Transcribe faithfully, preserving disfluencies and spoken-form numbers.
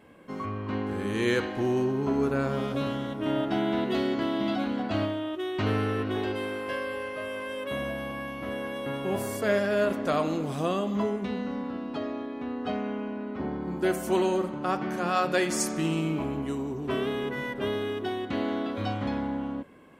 e pura. Oferta um ramo de flor a cada espinho,